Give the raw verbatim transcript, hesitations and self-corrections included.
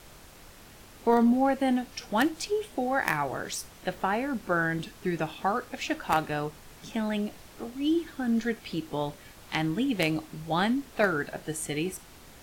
For more than twenty-four hours, the fire burned through the heart of Chicago, killing three hundred people and leaving one-third of the city's